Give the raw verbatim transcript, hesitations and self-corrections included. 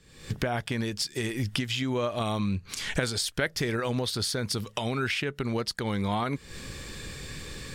back, and it's it gives you a um, as a spectator almost a sense of ownership in what's going on.